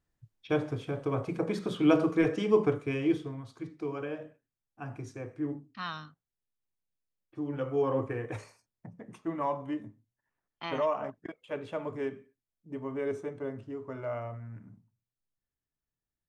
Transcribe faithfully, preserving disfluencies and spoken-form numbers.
Certo, certo, ma ti capisco sul lato creativo perché io sono uno scrittore, anche se è più Ah, più un lavoro che che un hobby, eh, però anche cioè diciamo che devo avere sempre anch'io quella mhmm